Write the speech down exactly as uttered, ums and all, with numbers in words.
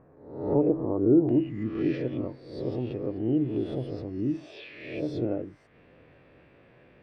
cent quatre-vingt-deux, route du Pré-Châtelain, soixante-quatorze mille deux cent soixante-dix, Chassenal.